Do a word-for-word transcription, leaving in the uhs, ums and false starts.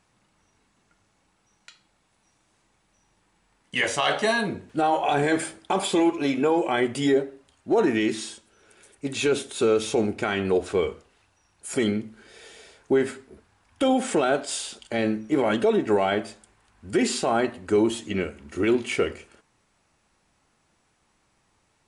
Yes, I can. Now, I have absolutely no idea what it is. It's just uh, some kind of a thing with two flats, and if I got it right, this side goes in a drill chuck.